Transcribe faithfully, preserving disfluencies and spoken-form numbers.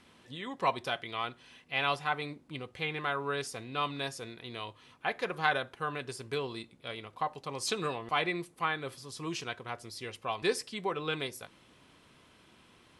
you were probably typing on, and I was having, you know, pain in my wrists and numbness, and, you know, I could have had a permanent disability, uh, you know, carpal tunnel syndrome. If I didn't find a solution, I could have had some serious problems. This keyboard eliminates that.